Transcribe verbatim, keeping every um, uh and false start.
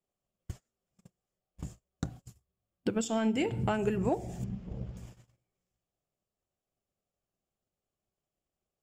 دابا اش غندير غنقلبو